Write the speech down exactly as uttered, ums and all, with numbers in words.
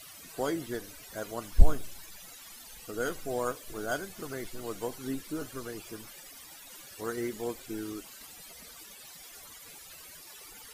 equation at one point. So therefore, with that information, with both of these two information, we're able to